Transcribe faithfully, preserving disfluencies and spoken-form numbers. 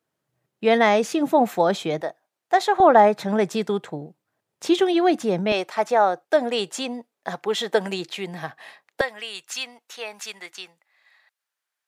原来信奉佛学的，但是后来成了基督徒。其中一位姐妹，她叫邓丽金啊，不是邓丽君啊，邓丽金，天津的金。